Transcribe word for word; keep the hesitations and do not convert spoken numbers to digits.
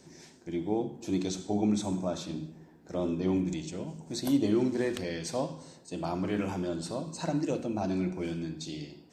그리고 주님께서 복음을 선포하신 그런 내용들이죠. 그래서 이 내용들에 대해서 이제 마무리를 하면서 사람들이 어떤 반응을 보였는지,